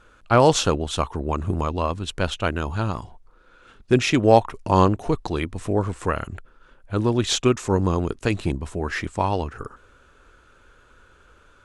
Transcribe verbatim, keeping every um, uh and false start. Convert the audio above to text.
I also will succor one whom I love as best I know how." Then she walked on quickly before her friend, and Lily stood for a moment thinking before she followed her.